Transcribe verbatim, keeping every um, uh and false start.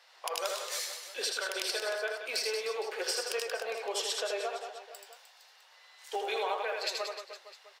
अगर इस कंडीशन में अगर इस एरिया को फिर से ब्रेक करने की कोशिश करेगा तो भी वहां पे एडजस्टमेंट